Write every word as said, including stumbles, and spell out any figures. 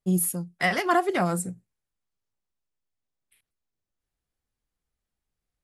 Isso. Ela é maravilhosa.